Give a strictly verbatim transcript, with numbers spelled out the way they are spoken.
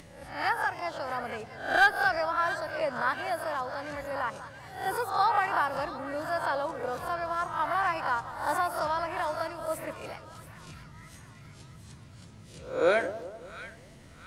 पुण्यासारख्या शहरामध्ये ड्रग्सचा व्यवहार शक्य नाही असं राऊतांनी म्हटलेलं आहे। तसंच पब आणि बारवर बुलडोझर चालवून ड्रग्सचा व्यवहार थांबणार आहे का असा सवालही राऊतांनी उपस्थित केला।